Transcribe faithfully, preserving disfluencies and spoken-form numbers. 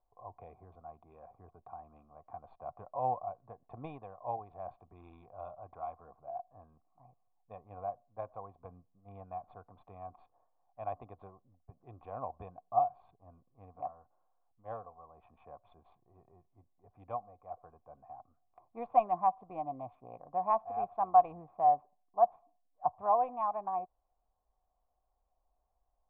okay, here's an idea, here's the timing, that kind of stuff. There, oh, uh, there, to me, there always has to be a, a driver of that, and right. that, you know that that's always been me in that circumstance, and I think it's a in general been us in, in even yep. our marital relationships. Is it, it, if you don't make effort, it doesn't happen. You're saying there has to be an initiator. There has to Absolutely. be somebody who says, "Let's uh, throwing out an idea."